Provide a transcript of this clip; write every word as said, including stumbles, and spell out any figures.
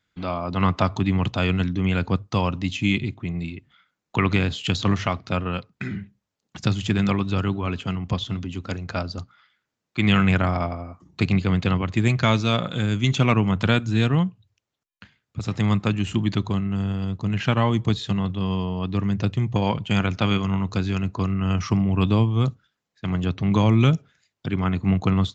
da, da un attacco di mortaio nel duemilaquattordici, e quindi quello che è successo allo Shakhtar sta succedendo allo Zoria uguale, cioè non possono più giocare in casa. Quindi non era tecnicamente una partita in casa. Eh, vince la Roma tre a zero, passata in vantaggio subito con, eh, con El Shaarawy, poi si sono do- addormentati un po', cioè in realtà avevano un'occasione con Shomurodov, si è mangiato un gol, rimane comunque il nostro